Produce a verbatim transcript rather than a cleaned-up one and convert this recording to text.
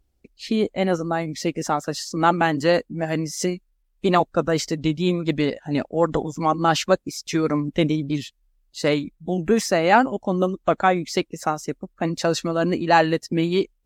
Ki en azından yüksek lisans açısından bence mühendisi bir noktada işte dediğim gibi hani orada uzmanlaşmak istiyorum dediği bir şey bulduysa eğer o konuda mutlaka yüksek lisans yapıp hani çalışmalarını ilerletmeyi